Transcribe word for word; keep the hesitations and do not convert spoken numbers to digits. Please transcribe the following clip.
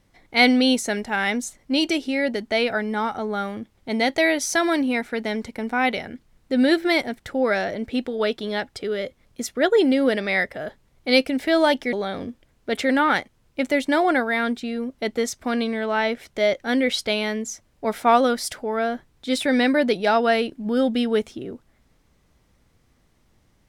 and me sometimes, need to hear that they are not alone, and that there is someone here for them to confide in. The movement of Torah and people waking up to it is really new in America, and it can feel like you're alone, but you're not. If there's no one around you at this point in your life that understands or follows Torah, just remember that Yahweh will be with you.